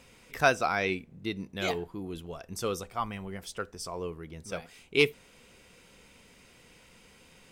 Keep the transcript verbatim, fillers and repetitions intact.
because I didn't know yeah. who was what. And so I was like, oh, man, we're going to have to start this all over again. So right. if